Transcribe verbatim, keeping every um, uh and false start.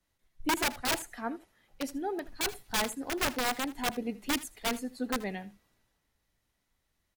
Dieser Preiskampf ist nur mit Kampfpreisen unter der Rentabilitätsgrenze zu gewinnen.